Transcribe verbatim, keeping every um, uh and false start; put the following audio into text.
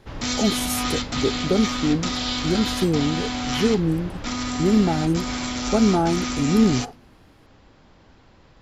consiste de Donphyun, Yeonseong, Jeongmin, Millmine, Wonmine et Minwoo.